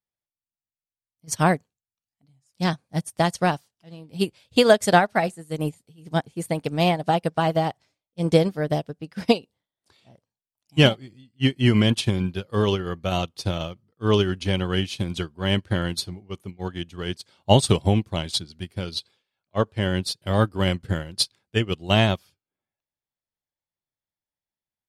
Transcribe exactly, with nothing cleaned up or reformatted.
It's hard. It is. Yeah, that's that's rough. I mean, he, he looks at our prices and he's he, he's thinking, man, if I could buy that in Denver, that would be great. But, yeah, you you mentioned earlier about uh, earlier generations or grandparents with the mortgage rates, also home prices, because our parents, our grandparents, they would laugh